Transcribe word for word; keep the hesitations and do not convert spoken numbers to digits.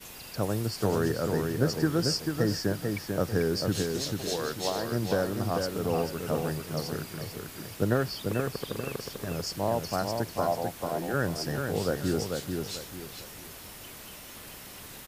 telling the story of a mischievous patient of his who became bored, lying in bed in the hospital recovering from surgery. The nurse, the nurse, and a small plastic bottle for a urine sample that he was that he was